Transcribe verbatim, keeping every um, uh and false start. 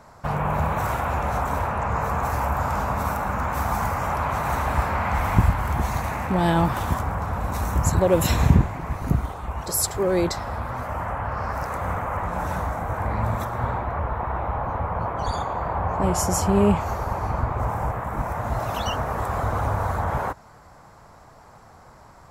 Wow, it's a lot of destroyed places here.